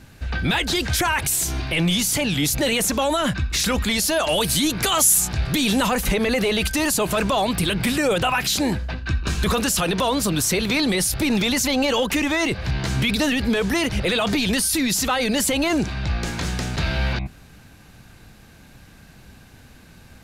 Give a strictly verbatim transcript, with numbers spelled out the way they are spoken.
Magic Tracks! En ny selvlysende racerbane. Slukk lyset og gi gass! Bilene har fem L E D-lykter som får banen til å gløde av action. Du kan designe banen som du selv vil med spinnville svinger og kurver. Bygg den rundt møbler, eller la bilene suse i vei under sengen.